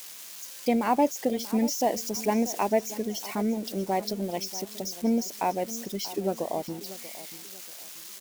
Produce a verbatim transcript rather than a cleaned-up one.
Dem Arbeitsgericht Münster ist das Landesarbeitsgericht Hamm und im weiteren Rechtszug das Bundesarbeitsgericht übergeordnet.